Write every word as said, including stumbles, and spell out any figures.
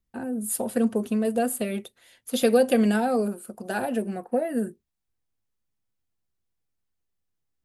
Ah, sofre um pouquinho, mas dá certo. Você chegou a terminar a faculdade, alguma coisa?